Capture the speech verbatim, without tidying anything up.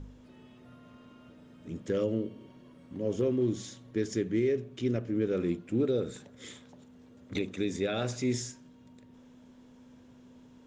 Então, nós vamos perceber que na primeira leitura de Eclesiastes,